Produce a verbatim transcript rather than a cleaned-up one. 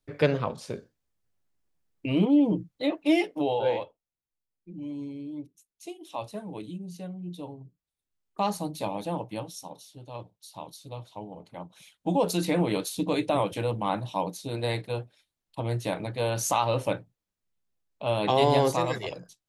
更好吃。嗯，因为因为对，我嗯，这好像我印象中，八三角好像我比较少吃到少吃到炒粿条。不过之前我有吃过一道，我觉得蛮好吃的那个，他们讲那个沙河粉，呃，鸳鸯哦，在沙河粉，哪里啊？